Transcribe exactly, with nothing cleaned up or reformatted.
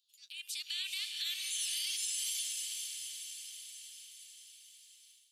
Em sẽ báo đáp anh.